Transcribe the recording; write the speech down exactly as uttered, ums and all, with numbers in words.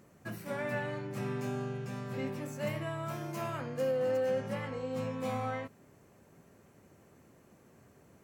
friend, because they don't want it anymore.